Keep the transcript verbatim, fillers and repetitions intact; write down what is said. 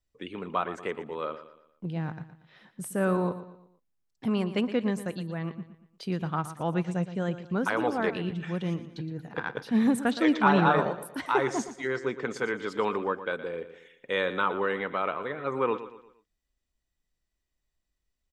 the human body is capable of. Yeah. So, I mean, thank goodness that you went to the hospital, because I feel like most people our did. age wouldn't do that, especially twenty-year-olds. I, I, I seriously considered just going to work that day and not worrying about it. I was like, I was a little